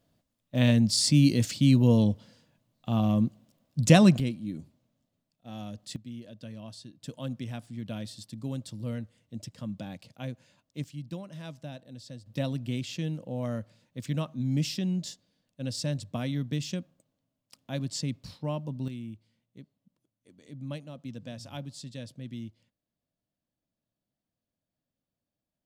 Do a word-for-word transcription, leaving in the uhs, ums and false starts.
and see if he will um, delegate you uh, to be a diocese, to on behalf of your diocese, to go and to learn and to come back. I, if you don't have that, in a sense, delegation, or if you're not missioned, in a sense, by your bishop, I would say probably it, it, it might not be the best. I would suggest maybe